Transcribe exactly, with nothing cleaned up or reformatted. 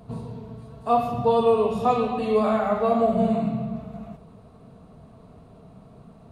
أفضل الخلق وأعظمهم